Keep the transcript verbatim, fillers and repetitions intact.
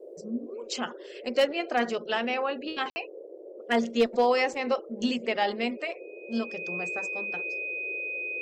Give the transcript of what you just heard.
es mucha. Entonces, mientras yo planeo el viaje, al tiempo voy haciendo literalmente lo que tú me estás contando.